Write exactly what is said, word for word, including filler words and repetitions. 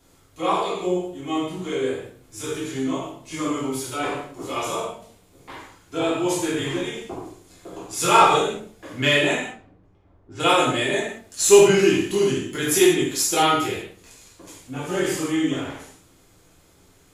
Prav tako imam tukaj zateklino, ki vam jo bom sedaj pokazal, da boste vedeli, zraven mene, zraven mene so bili tudi predsednik stranke Naprej Slovenija